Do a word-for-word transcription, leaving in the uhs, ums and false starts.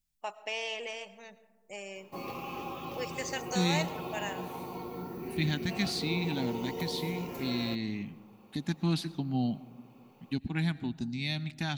papeles, mm, eh, ¿pudiste hacer todo Eh, eso para... Fíjate que sí, la verdad que sí. Eh, ¿qué te puedo decir? Como yo, por ejemplo, tenía en mi casa